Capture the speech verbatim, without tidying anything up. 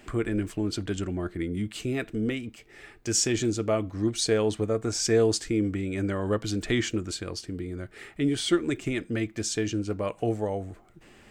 put an influence of digital marketing. You can't make decisions about group sales without the sales team being in there or representation of the sales team being in there. And you certainly can't make decisions about overall